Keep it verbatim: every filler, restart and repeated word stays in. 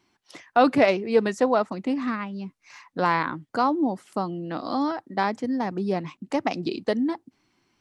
Ok, bây giờ mình sẽ qua phần thứ hai nha. Là có một phần nữa đó chính là bây giờ này, các bạn dị tính á